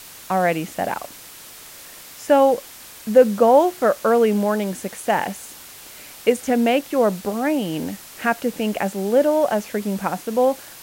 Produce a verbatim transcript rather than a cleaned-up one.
already set out. So the goal for early morning success is to make your brain have to think as little as freaking possible